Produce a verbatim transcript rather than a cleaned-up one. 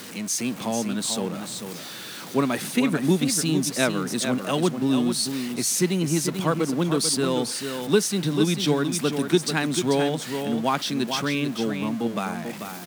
in Saint Paul, Minnesota. One of my favorite movie scenes ever is when Elwood Blues is sitting in his apartment windowsill, listening to Louis Jordan's Let the Good Times Roll and watching the train go rumble by.